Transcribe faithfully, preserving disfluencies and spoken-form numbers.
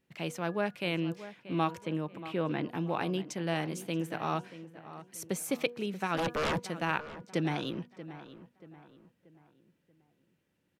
Okay, so I work in marketing or procurement, and what I need to learn is things that are specifically valuable to that domain.